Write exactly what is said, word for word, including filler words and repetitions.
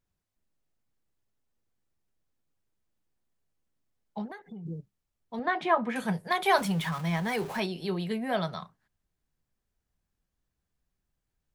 哦，那挺多。哦，那这样不是很，那这样挺长的呀，那有快一有一个月了呢。